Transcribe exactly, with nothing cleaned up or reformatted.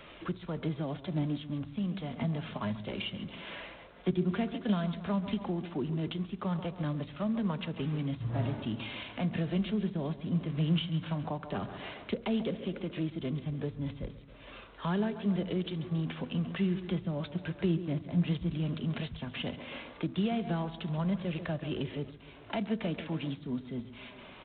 Putswa Disaster Management Center and the fire station. The Democratic Alliance promptly called for emergency contact numbers from the Matjhabeng municipality and provincial disaster intervention from Kokta to aid affected residents and businesses, highlighting the urgent need for improved disaster preparedness and resilient infrastructure. The D A vows to monitor recovery efforts, advocate for resources,